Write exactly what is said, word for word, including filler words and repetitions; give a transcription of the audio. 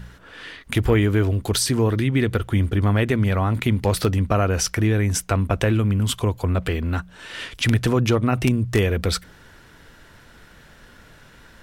Che poi avevo un corsivo orribile, per cui in prima media mi ero anche imposto ad imparare a scrivere in stampatello minuscolo con la penna. Ci mettevo giornate intere per scrivere.